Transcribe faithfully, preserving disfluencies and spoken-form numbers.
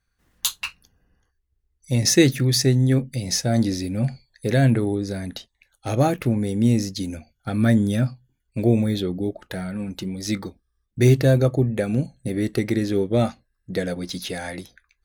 Ensi ekyuse nnyo ensangi zino era ndowooza nti abaatuuma emyezi gino amannya ng'omwezi ogwokutaano nti muzigo beetaaga kuddamu ne beetegereza oba ddala bwe kikyali.